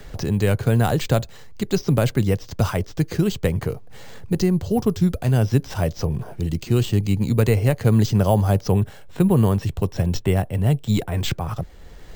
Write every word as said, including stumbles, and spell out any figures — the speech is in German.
In der Kölner Altstadt gibt es zum Beispiel jetzt beheizte Kirchbänke. Mit dem Prototyp einer Sitzheizung will die Kirche gegenüber der herkömmlichen Raumheizung fünfundneunzig Prozent der Energie einsparen.